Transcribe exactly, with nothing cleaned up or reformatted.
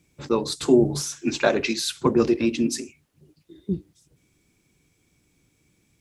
those tools and strategies for building agency.